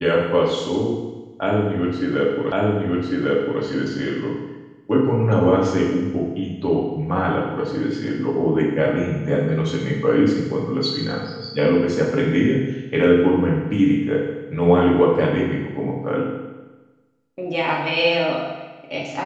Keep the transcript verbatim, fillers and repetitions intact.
ya pasó a la universidad, por, a la universidad, por así decirlo, fue con una base un poquito mala, por así decirlo, o decadente, al menos en mi país, en cuanto a las finanzas. Ya lo que se aprendía era de forma empírica, no algo académico como tal. Ya veo. Esa